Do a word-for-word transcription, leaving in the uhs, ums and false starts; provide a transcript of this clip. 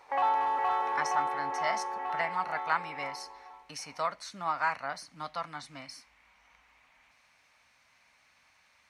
A Sant Francesc, pren el reclam i ves, i si tords no agarres, no tornes més.